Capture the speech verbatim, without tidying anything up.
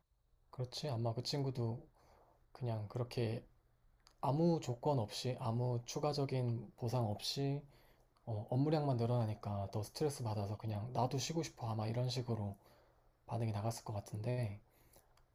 그렇지. 아마 그 친구도 그냥 그렇게 아무 조건 없이, 아무 추가적인 보상 없이 어, 업무량만 늘어나니까 더 스트레스 받아서 그냥 나도 쉬고 싶어 아마 이런 식으로 반응이 나갔을 것 같은데